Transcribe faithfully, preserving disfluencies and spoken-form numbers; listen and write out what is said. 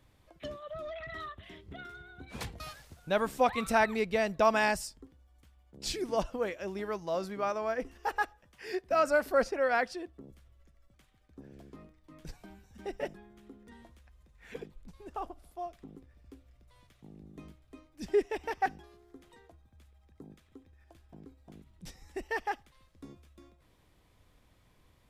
Never fucking tag me again, dumbass. She lo Wait, Alira loves me, by the way. That was our first interaction. No, fuck.